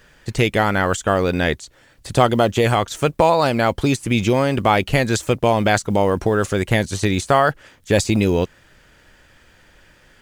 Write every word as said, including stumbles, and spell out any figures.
to take on our Scarlet Knights. To talk about Jayhawks football, I am now pleased to be joined by Kansas football and basketball reporter for the Kansas City Star, Jesse Newell.